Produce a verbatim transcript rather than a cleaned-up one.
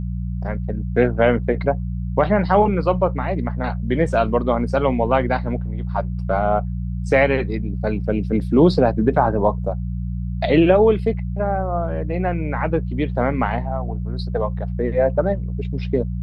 فاهم الف- فاهم الفكره. واحنا نحاول نظبط معادي، ما احنا بنسال برضه، هنسالهم والله يا جدعان احنا ممكن نجيب حد، فسعر ال- فال- فال- في الفلوس اللي هتدفع هتبقى اكتر. لو الفكره لقينا ان عدد كبير تمام معاها والفلوس هتبقى مكفيه، تمام مفيش مشكله.